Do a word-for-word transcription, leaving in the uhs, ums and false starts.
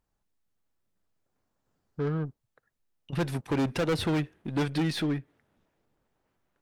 Hein. En fait, vous prenez une tarte à souris, une œuf de i souris.